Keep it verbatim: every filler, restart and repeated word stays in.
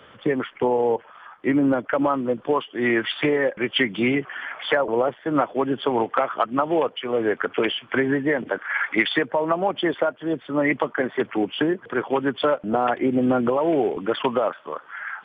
тем, что именно командный пост и все рычаги, вся власть находится в руках одного человека, то есть президента. И все полномочия, соответственно, и по Конституции приходятся на именно главу государства.